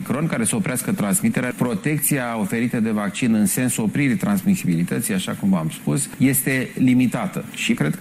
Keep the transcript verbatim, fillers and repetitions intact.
Omicron, care să oprească transmiterea. Protecția oferită de vaccin în sensul opririi transmisibilității, așa cum v-am spus, este limitată. Și cred